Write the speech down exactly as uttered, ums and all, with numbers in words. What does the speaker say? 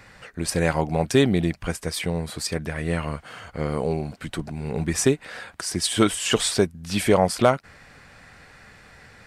le salaire a augmenté, mais les prestations sociales derrière euh, ont plutôt ont baissé. C'est sur, sur cette différence-là